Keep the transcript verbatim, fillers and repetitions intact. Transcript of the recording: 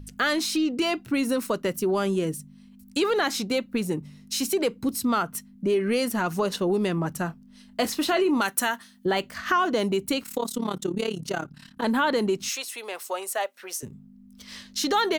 and she dey prison for thirty-one years. Even as she dey prison, she still dey put mouth, dey raise her voice for women matter, especially matter like how dem dey take force woman to wear hijab and how dem dey treat women for inside prison. She don dey